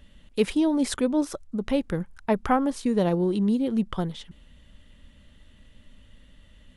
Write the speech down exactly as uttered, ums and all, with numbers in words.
If he only scribbles the paper, I promise you that I will immediately punish him."